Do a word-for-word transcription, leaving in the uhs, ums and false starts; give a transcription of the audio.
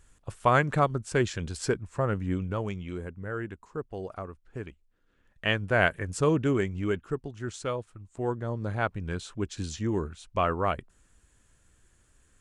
A fine compensation to sit in front of you knowing you had married a cripple out of pity, and that, in so doing, you had crippled yourself and foregone the happiness which is yours by right.